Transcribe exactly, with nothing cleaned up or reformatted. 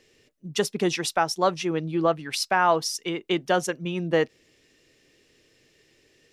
just because your spouse loves you and you love your spouse, it, it doesn't mean that